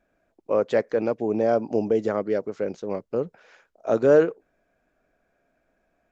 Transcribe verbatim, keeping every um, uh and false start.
check करना, पुणे या मुंबई जहाँ भी आपके फ्रेंड्स हैं वहाँ पर, अगर